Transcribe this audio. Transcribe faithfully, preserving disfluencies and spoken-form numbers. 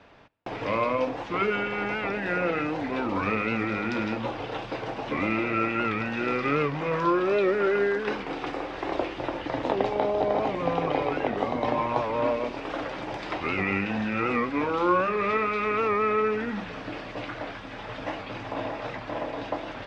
I'll sing in the rain, sing it in the rain. Oh, sing in the rain.